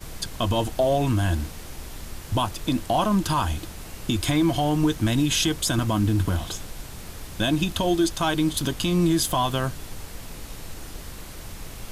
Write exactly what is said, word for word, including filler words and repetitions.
above all men. But in autumn tide he came home with many ships and abundant wealth. Then he told his tidings to the king his father,